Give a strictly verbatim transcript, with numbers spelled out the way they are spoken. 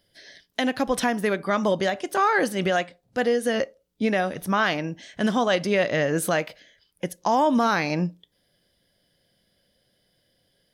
And a couple times they would grumble, be like, it's ours. And he'd be like, but is it, you know, it's mine. And the whole idea is like, it's all mine.